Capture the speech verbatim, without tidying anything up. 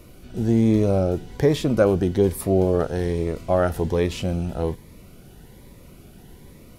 The uh, patient that would be good for a R F ablation of